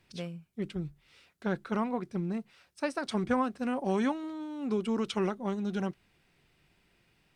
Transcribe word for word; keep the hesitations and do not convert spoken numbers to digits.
네. 일종의. 그러니까 그런 거기 때문에 사실상 전평한테는 어용 노조로 전략 어용 노조나